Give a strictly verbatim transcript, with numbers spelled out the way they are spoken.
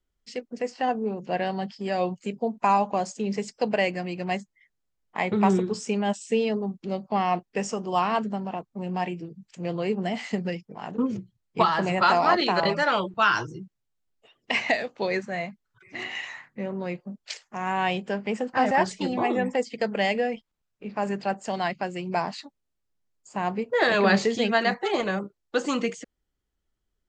Tipo, não sei se você já viu o dorama aqui, ó, tipo um palco assim, não sei se fica brega, amiga, mas aí passa por Uhum. cima assim, eu no- no- com a pessoa do lado, namorado, com o meu marido, meu noivo, né? Noivo do lado, Uhum. e Quase, comendo quase tal, a marido, tal. ainda não, quase. Pois é, meu noivo. Ah, então pensa em Ah, eu fazer acho que é assim, mas eu bom. não sei se fica brega e fazer tradicional e fazer embaixo, sabe? Não, eu Fica muito acho que vale exemplo. a pena. Tipo assim, tem que ser